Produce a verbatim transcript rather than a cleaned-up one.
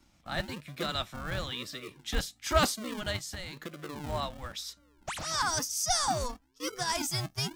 I think you got off real easy. Just trust me when I say it could have been a lot worse. Oh, so you guys didn't think